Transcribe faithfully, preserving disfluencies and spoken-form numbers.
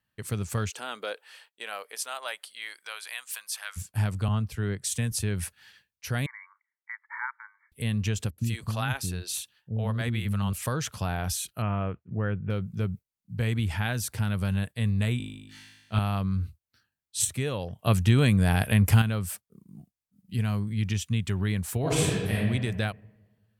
for the first time. But, you know, it's not like you those infants have, have gone through extensive training. It happens in just a few classes, or maybe even on first class, uh, where the, the baby has kind of an innate um, skill of doing that, and kind of, you know, you just need to reinforce it. And we did that